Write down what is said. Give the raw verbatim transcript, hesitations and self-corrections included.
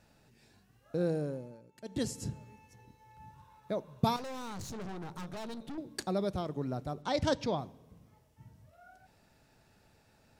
ቅድስት ያው ባሏ ስለሆነ አጋንንቱ ቀለበት አርጎላታል አይታቸዋል